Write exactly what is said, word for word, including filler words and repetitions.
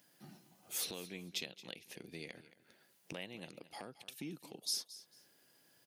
floating gently through the air, landing on the parked vehicles.